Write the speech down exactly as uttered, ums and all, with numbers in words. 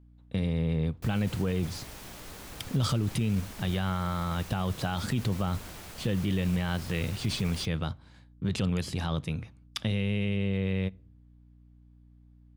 פלנט ווייבס לחלוטין היה, הייתה ההוצאה הכי טובה של דילן מאז שישים ושבע וג'ון וסלי הרטינג.